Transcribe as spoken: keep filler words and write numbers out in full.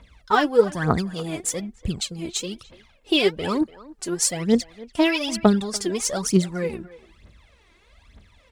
"I will, darling," he answered, pinching her cheek. "Here, Bill," to a servant, "carry these bundles to Miss Elsie's room."